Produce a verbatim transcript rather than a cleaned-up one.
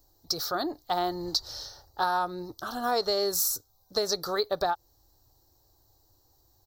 different. And um, I don't know, there's there's a grit about